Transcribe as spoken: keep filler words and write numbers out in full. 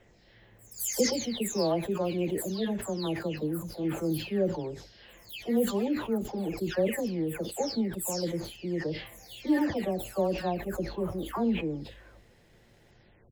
Dit is de situatie waarmee de inwoners van Maatjebing geconfronteerd wordt. En het woongroep om op die burgerhuizen of municipale bestuurders enige daadwerkelijke poging aandoen